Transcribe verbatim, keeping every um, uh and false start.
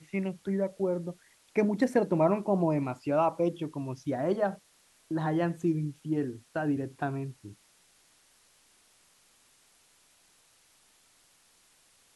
sí no estoy de acuerdo, que muchas se lo tomaron como demasiado a pecho, como si a ellas las hayan sido infiel, o sea, directamente.